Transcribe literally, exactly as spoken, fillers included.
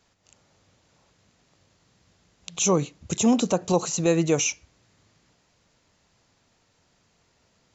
джой почему ты так плохо себя ведешь